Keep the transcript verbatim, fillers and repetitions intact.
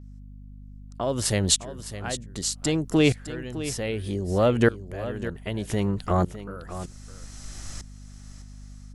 All the same is true. Same I distinctly, I distinctly heard him say he loved her better than anything on earth.